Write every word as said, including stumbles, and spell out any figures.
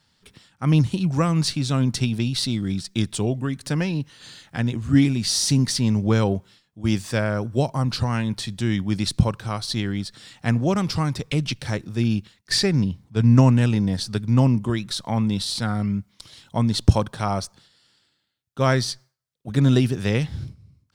I mean, he runs his own T V series, It's All Greek to Me, and it really sinks in well with uh, what I'm trying to do with this podcast series and what I'm trying to educate the Xeni, the non-Hellenes, the non-Greeks on this um, on this podcast. Guys, we're going to leave it there.